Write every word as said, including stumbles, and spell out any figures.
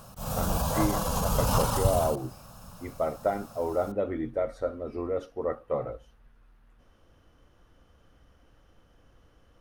En si, afectació a aus, i per tant hauran d'habilitar-se mesures correctores.